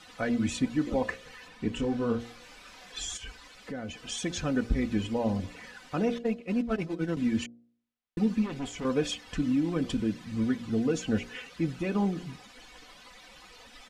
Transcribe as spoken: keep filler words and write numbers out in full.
I received your book. It's over, gosh, six hundred pages long. And I think anybody who interviews you, it would be a disservice to you and to the, the listeners if they don't